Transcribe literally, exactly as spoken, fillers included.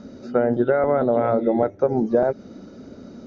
gusangira, abana bahabwa amata mu byansi.